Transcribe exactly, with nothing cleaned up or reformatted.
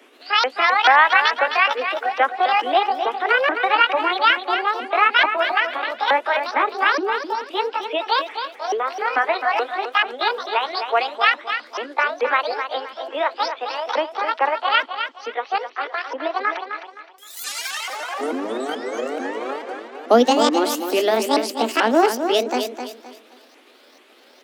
Hoy tenemos cielos despejados, vientos